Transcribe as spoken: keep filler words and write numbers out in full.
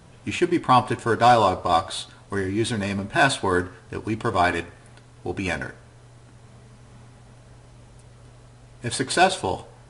You should be prompted for a dialog box where your username and password that we provided will be entered. If successful,